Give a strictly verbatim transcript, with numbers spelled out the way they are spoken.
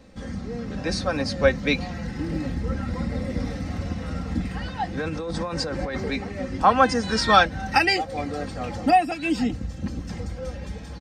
But this one is quite big. Even those ones are quite big. How much is this one? Ali, no,